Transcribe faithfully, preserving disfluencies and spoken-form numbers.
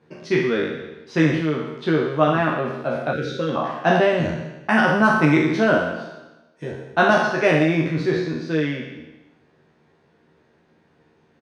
seems to have, to have run out of, of, of a spark. And then, yeah. out of nothing, it returns. Yeah. And that's, again, the inconsistency